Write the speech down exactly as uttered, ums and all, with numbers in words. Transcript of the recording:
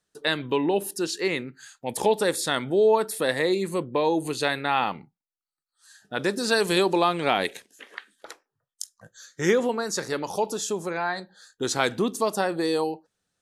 en beloftes in, want God heeft zijn woord verheven boven zijn naam. Nou, dit is even heel belangrijk. Heel veel mensen zeggen, ja, maar God is soeverein, dus hij doet wat hij wil.